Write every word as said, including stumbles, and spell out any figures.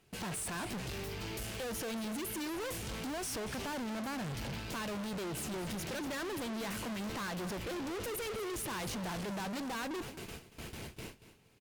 Passado? Eu sou Inês Silva e eu sou Catarina Barata. Para ouvir esse e outros programas, enviar comentários ou perguntas, entre no site w w w